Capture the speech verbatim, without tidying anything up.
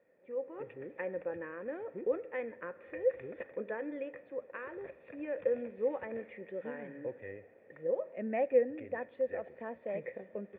Joghurt, mhm. eine Banane mhm. und einen Apfel mhm. und dann legst du alles hier in so eine Tüte rein. Okay. So? Megan, Duchess of Sussex und